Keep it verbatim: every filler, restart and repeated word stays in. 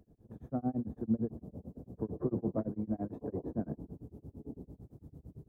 signed and submitted for approval by the United States Senate.